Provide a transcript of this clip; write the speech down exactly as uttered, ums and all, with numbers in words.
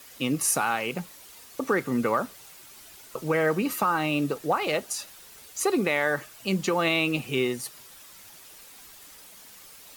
inside the break room door, where we find Wyatt sitting there enjoying his